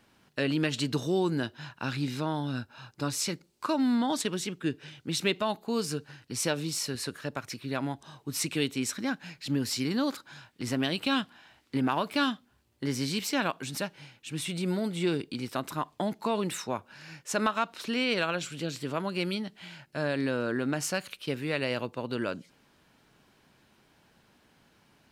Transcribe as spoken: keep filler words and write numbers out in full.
Euh, l'image des drones arrivant euh, dans le ciel. Comment c'est possible que... Mais je ne mets pas en cause les services secrets particulièrement ou de sécurité israéliens. Je mets aussi les nôtres, les Américains, les Marocains, les Égyptiens. Alors, je, ne sais, je me suis dit, mon Dieu, il est en train, encore une fois... Ça m'a rappelé, alors là, je veux dire, j'étais vraiment gamine, euh, le, le massacre qu'il y a eu à l'aéroport de Lod.